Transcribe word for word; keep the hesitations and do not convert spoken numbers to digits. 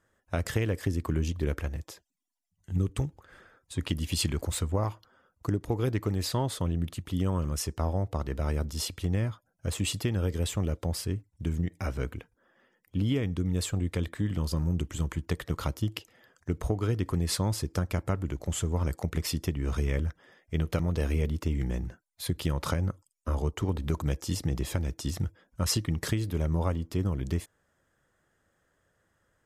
a créé la crise écologique de la planète. Notons, ce qui est difficile de concevoir, que le progrès des connaissances, en les multipliant et en les séparant par des barrières disciplinaires, a suscité une régression de la pensée, devenue aveugle. Lié à une domination du calcul dans un monde de plus en plus technocratique, le progrès des connaissances est incapable de concevoir la complexité du réel, et notamment des réalités humaines, ce qui entraîne un retour des dogmatismes et des fanatismes, ainsi qu'une crise de la moralité dans le défi.